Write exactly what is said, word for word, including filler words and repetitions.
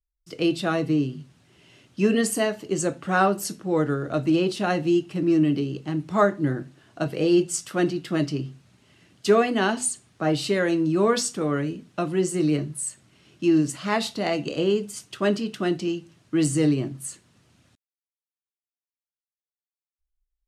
H I V. UNICEF is a proud supporter of the H I V community and partner of AIDS twenty twenty. Join us by sharing your story of resilience. Use hashtag AIDS twenty twenty resilience.